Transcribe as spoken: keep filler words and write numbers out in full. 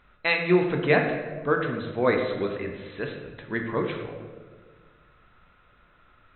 And you'll forget? Bertram's voice was insistent, reproachful.